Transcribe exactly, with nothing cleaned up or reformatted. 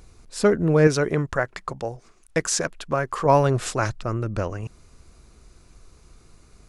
Certain ways are impracticable, except by crawling flat on the belly.